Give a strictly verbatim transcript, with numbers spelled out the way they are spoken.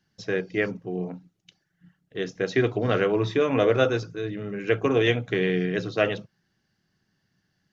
ese tiempo este, ha sido como una revolución. La verdad es, eh, recuerdo bien que esos años